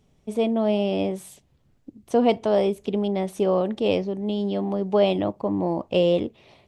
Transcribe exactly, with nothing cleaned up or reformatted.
Ese no es sujeto de discriminación, que es un niño muy bueno como él.